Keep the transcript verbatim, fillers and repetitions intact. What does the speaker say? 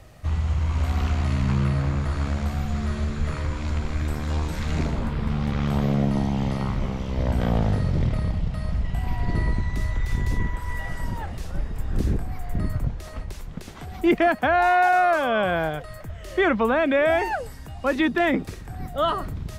Yeah! Beautiful landing! What'd you think? Oh,